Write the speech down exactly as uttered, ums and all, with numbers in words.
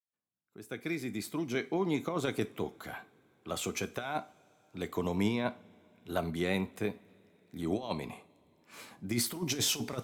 Questa crisi distrugge ogni cosa che tocca: la società, l'economia, l'ambiente, gli uomini. Distrugge soprattutto